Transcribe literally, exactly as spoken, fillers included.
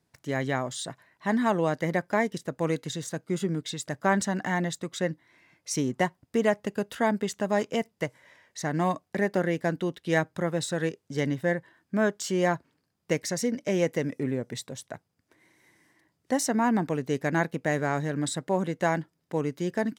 jaossa. Hän haluaa tehdä kaikista poliittisista kysymyksistä kansanäänestyksen siitä, pidättekö Trumpista vai ette, sanoo retoriikan tutkija professori Jennifer Mercia Texasin A and M-yliopistosta. Tässä maailmanpolitiikan arkipäiväohjelmassa pohditaan politiikan